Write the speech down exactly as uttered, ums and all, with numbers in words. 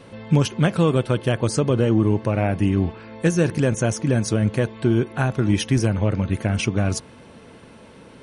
Most meghallgathatják a Szabad Európa Rádió ezerkilencszázkilencvenkettő. április tizenharmadikán sugárzott